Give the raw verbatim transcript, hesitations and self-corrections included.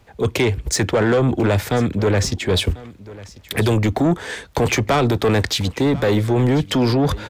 ok, c'est toi l'homme ou la femme de la situation. Et donc du coup, quand tu parles de ton activité, bah, il vaut mieux toujours